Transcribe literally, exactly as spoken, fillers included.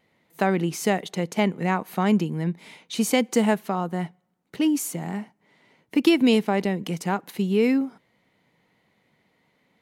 thoroughly searched her tent without finding them, she said to her father, "Please, sir, forgive me if I don't get up for you."